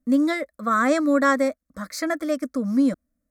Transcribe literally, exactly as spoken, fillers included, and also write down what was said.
നിങ്ങൾ വായ മൂടാതെ ഭക്ഷണത്തിലേക്ക് തുമ്മിയോ?